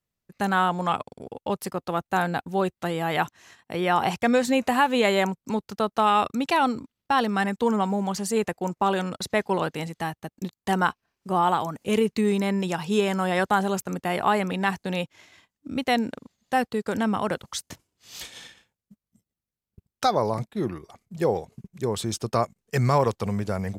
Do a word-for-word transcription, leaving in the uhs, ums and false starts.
tänä aamuna otsikot ovat täynnä voittajia ja, ja ehkä myös niitä häviäjiä, mutta, mutta tota, mikä on päällimmäinen tunnelma muun muassa siitä, kun paljon spekuloitiin sitä, että nyt tämä gaala on erityinen ja hieno ja jotain sellaista, mitä ei aiemmin nähty, niin miten täyttyykö nämä odotukset? Tavallaan kyllä, joo. Joo, siis tota, en mä odottanut mitään niin kuin